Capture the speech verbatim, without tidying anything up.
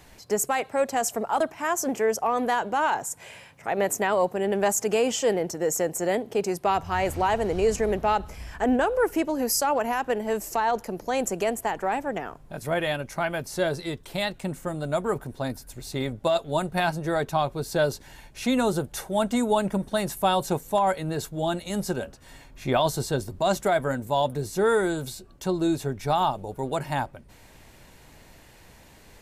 despite protests from other passengers on that bus. TriMet's now opened an investigation into this incident. K two's Bob High is live in the newsroom. And Bob, a number of people who saw what happened have filed complaints against that driver now. That's right, Anna. TriMet says it can't confirm the number of complaints it's received, but one passenger I talked with says she knows of twenty-one complaints filed so far in this one incident. She also says the bus driver involved deserves to lose her job over what happened.